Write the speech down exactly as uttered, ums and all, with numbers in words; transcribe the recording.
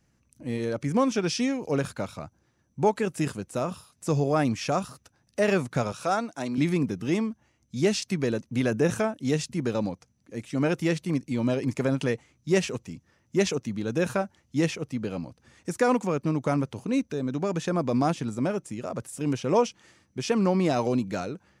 הפזמון של השיר הולך ככה. בוקר צריך וצח, צהריים שחט, ערב קרחן, I'm living the dream, ישתי בלעדיך, ישתי ברמות. כשהיא אומרת ישתי, היא אומרת, היא מתכוונת ל יש אותי. יש אותי בלעדיך, יש אותי ברמות. הזכרנו כבר את נונו כאן בתוכנית, מדובר בשם הבמה של זמרת צעירה, בת עשרים ושלוש, בשם נעמי אהרוני גל,